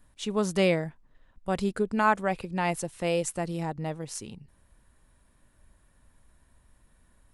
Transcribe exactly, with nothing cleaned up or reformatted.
She was there, but he could not recognize a face that he had never seen.